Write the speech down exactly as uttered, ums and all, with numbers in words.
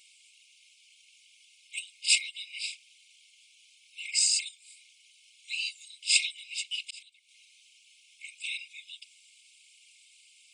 will challenge myself. We will challenge each other. And then we will